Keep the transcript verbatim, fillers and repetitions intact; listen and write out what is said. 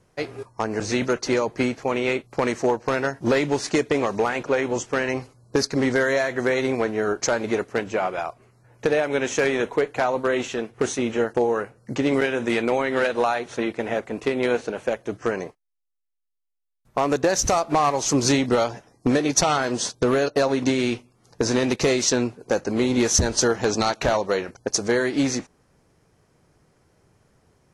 on your Zebra T L P twenty-eight twenty-four printer. Label skipping or blank labels printing. This can be very aggravating when you're trying to get a print job out. Today I'm going to show you the quick calibration procedure for getting rid of the annoying red light so you can have continuous and effective printing. On the desktop models from Zebra, many times the red L E D is an indication that the media sensor has not calibrated. It's a very easy